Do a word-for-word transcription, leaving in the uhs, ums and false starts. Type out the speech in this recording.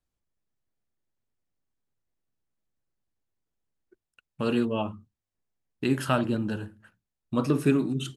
अरे वाह, एक साल के अंदर? मतलब फिर उस